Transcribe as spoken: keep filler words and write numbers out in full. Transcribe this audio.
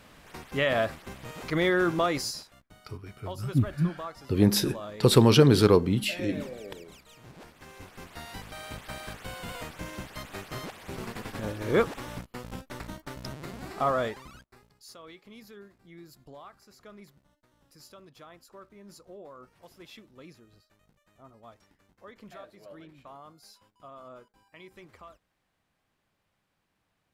Yeah. Come here, mice. Tutaj, no więc to, co możemy zrobić... Alright. So you can either use blocks to stun these to stun the giant scorpions, or also they shoot lasers. I don't know why. Or you can drop these green bombs. Uh anything cut